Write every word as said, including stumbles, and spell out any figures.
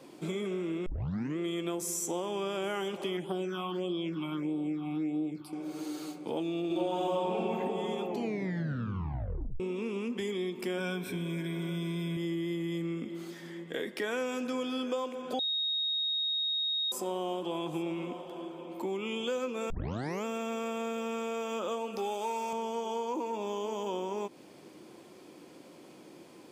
من الصواعق حذر الموت والله محيط بالكافرين يكاد البرق أبصارهم كلما